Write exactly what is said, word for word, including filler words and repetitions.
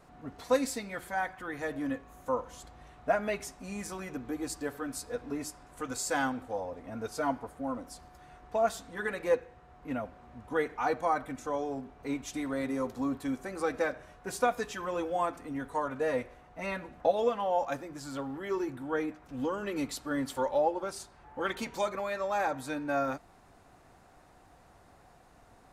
replacing your factory head unit first. That makes easily the biggest difference, at least for the sound quality and the sound performance. Plus, you're going to get, you know, great iPod control, H D radio, Bluetooth, things like that. The stuff that you really want in your car today. And all in all, I think this is a really great learning experience for all of us. We're going to keep plugging away in the labs and uh,